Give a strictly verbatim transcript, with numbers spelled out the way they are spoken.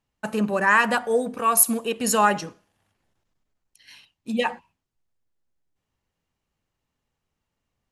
temporada ou o próximo episódio. E a-